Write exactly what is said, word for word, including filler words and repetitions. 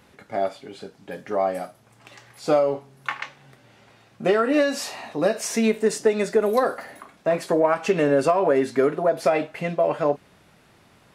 capacitors that, that dry up. So there it is. Let's see if this thing is going to work. Thanks for watching, and as always, go to the website pinball help.